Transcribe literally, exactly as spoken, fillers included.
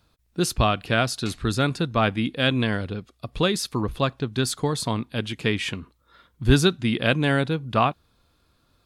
This podcast is presented by The Ed Narrative, a place for reflective discourse on education. Visit the ed narrative dot com.